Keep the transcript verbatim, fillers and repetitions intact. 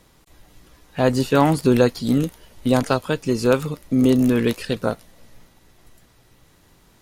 À la différence de Lakin, il interprète les œuvres mais ne les crée pas.